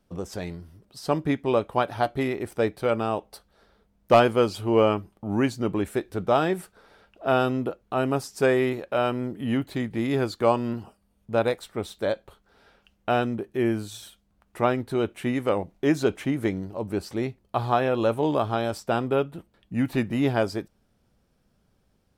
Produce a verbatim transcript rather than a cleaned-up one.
the same. Some people are quite happy if they turn out divers who are reasonably fit to dive, and I must say um, U T D has gone that extra step and is trying to achieve, or is achieving, obviously, a higher level, a higher standard. U T D has it